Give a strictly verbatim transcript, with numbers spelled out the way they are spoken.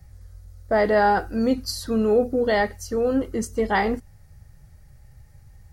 Bei der Mitsunobu-Reaktion ist die Reihenfolge